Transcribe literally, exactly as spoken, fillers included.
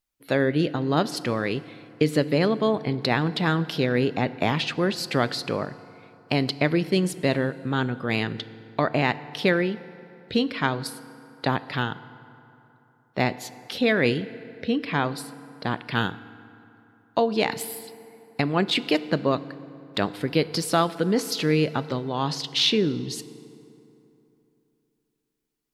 thirty, A Love Story, is available in downtown Cary at Ashworth's Drugstore and Everything's Better monogrammed, or at cary pink house dot com. That's cary pink house dot com. Oh yes, and once you get the book, don't forget to solve the mystery of the lost shoes